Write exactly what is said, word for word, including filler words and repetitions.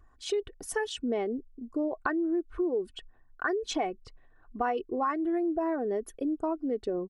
Should such men go unreproved, unchecked, by wandering baronets incognito,